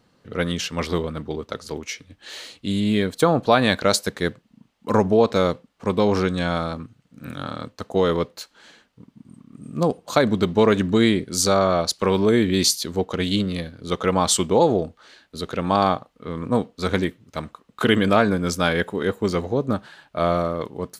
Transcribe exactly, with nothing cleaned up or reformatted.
раніше, можливо, не були так залучені. І в цьому плані якраз таки робота, продовження такої от, ну, хай буде боротьби за справедливість в Україні, зокрема судову, зокрема, ну, взагалі, там, кримінальну, не знаю, яку, яку завгодно, от